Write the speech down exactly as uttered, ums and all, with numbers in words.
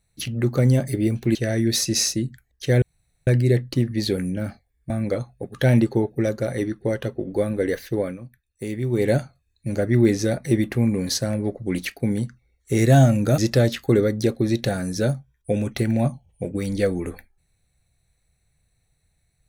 Kiddukanya eby'empuliziganya kya U C C kyalagira ttiivi zonna ggwanga okutandika okulaga ebikwata ku ggwanga lyaffe wano ebiwera nga biweza ebitundu nsanvu ku buli kikumi era nga zitaakikole bajja kuzitanza omutemwa ogw'enjawulo.